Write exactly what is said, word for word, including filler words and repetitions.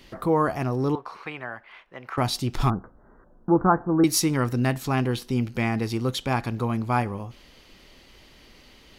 hardcore and a little cleaner than crusty punk. We'll talk to the lead singer of the Ned Flanders-themed band as he looks back on going viral.